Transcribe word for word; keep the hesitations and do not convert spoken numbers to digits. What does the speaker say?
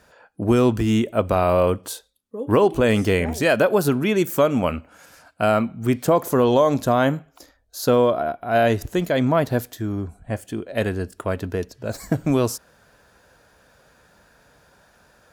will be about role, role-playing games. games. Right. Yeah, that was a really fun one. Um, we talked for a long time, so I, I think I might have to have to edit it quite a bit, but we'll see.